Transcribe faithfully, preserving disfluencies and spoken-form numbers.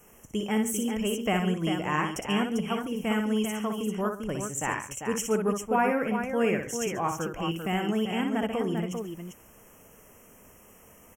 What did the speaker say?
the N C Paid Family Leave Act, and the Healthy Families, Healthy Workplaces Act, which would require employers to offer paid family and medical leave.